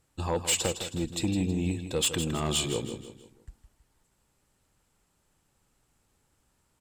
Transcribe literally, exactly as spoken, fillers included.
Hauptstadt Mytilini das Gymnasium.